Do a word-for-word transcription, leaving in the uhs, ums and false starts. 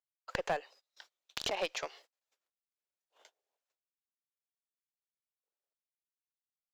¿Qué tal? ¿Qué has hecho?